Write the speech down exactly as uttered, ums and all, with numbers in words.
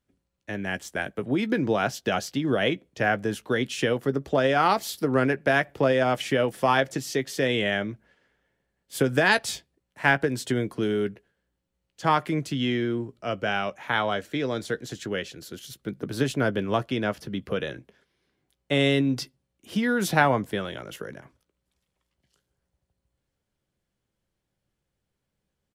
And that's that. But we've been blessed, Dusty, right, to have this great show for the playoffs, the Run It Back playoff show, five to six a.m. So that happens to include talking to you about how I feel in certain situations. So it's just been the position I've been lucky enough to be put in. And here's how I'm feeling on this right now.